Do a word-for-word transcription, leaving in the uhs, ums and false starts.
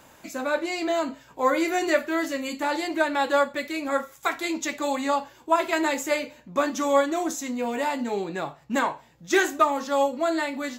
Ça va bien, man. Or even if there's an Italian grandmother picking her fucking chicoria, why can't I say buongiorno, signora? No, no, no. Just bonjour, one language.